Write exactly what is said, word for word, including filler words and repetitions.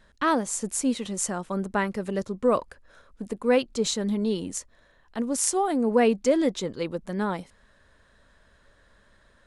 Alice had seated herself on the bank of a little brook, with the great dish on her knees, and was sawing away diligently with the knife.